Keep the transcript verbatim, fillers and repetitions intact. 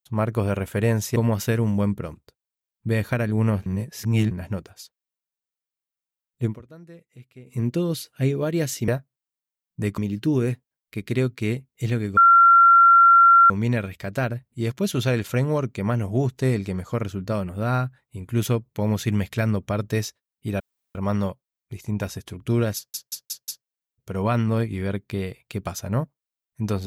marcos de referencia, cómo hacer un buen prompt. Voy a dejar algunos en las notas. Lo importante es que en todos hay varias de similitudes que creo que es lo que conviene rescatar y después usar el framework que más nos guste, el que mejor resultado nos da. Incluso podemos ir mezclando partes, ir armando distintas estructuras, probando y ver qué, qué pasa, ¿no? Entonces,